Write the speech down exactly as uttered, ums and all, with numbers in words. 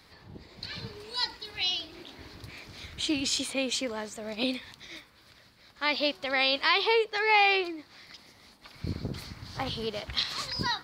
I love the rain. She, she says she loves the rain. I hate the rain. I hate the rain. I hate it. I love